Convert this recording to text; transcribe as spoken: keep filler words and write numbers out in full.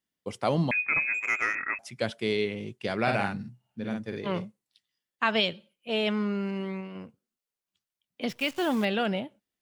costaba un montón chicas que, que hablaran delante de... Mm. A ver, eh, es que esto es un melón, ¿eh?